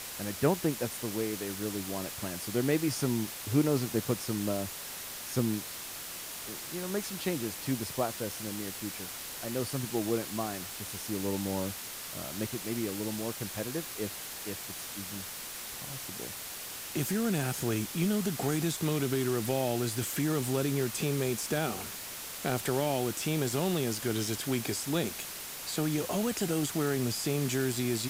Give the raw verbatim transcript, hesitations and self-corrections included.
And I don't think that's the way they really want it planned. So there may be some, who knows if they put some, uh, some, you know, make some changes to the Splatfest in the near future. I know some people wouldn't mind just to see a little more, uh, make it maybe a little more competitive if, if it's even possible. If you're an athlete, you know the greatest motivator of all is the fear of letting your teammates down. After all, a team is only as good as its weakest link. So you owe it to those wearing the same jersey as you.